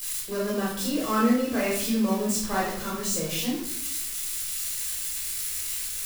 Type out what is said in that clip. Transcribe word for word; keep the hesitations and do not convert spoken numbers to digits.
Will the Marquis honor me by a few moments' private conversation?